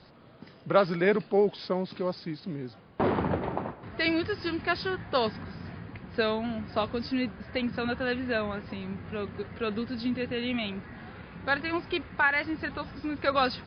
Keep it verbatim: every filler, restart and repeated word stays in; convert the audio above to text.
Brasileiro, poucos são os que eu assisto mesmo. Tem muitos filmes que eu acho toscos. São só extensão da televisão, assim, pro, produto de entretenimento. Agora tem uns que parecem ser toscos, mas que eu gosto.